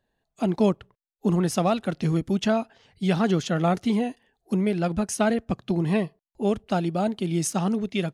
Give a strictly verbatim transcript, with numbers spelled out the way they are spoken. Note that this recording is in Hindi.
अनकोट। उन्होंने सवाल करते हुए पूछा, यहाँ जो शरणार्थी हैं उनमें लगभग सारे पख्तून हैं और तालिबान के लिए सहानुभूति रख